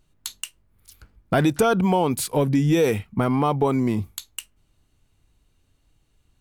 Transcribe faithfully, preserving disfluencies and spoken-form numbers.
Na the third month of the year my mama born me.